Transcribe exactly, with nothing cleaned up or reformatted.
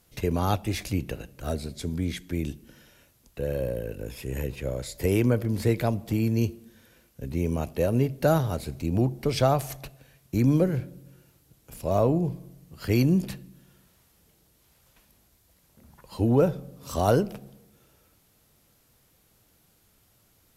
thematisch gliedert. Also zum Beispiel, der, das hat ja das Thema beim Segantini, die Maternità, also die Mutterschaft, immer Frau, Kind, Kuh, Kalb.